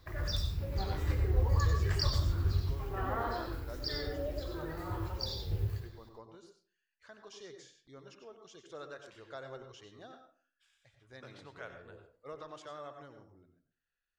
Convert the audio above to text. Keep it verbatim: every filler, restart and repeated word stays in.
Είχαν είκοσι έξι. Η Ιονέσκο έβαλε είκοσι έξι. Τώρα εντάξει, ο Κάρε έβαλε είκοσι εννιά. Ε, δεν είναι. Το Κάρε, ναι. Ρώτα μας κανένα πνεύμα που λένε.